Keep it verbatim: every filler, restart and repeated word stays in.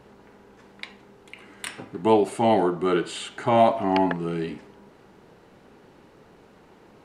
They're both forward, but it's caught on the